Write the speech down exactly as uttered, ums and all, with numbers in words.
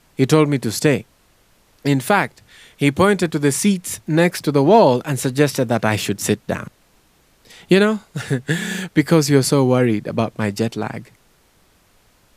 He told me to stay. In fact, he pointed to the seats next to the wall and suggested that I should sit down. You know, because you're so worried about my jet lag.